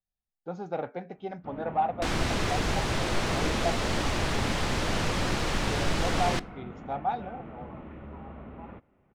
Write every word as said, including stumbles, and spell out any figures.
Entonces, de repente quieren poner bardas en las canchas o ir tantos minutos, pero no saben que está mal, ¿no? O